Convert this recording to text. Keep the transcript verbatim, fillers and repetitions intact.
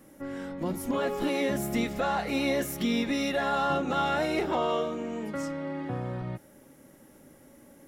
Wann's mal friest, die vereist, gib wieder mein Hand.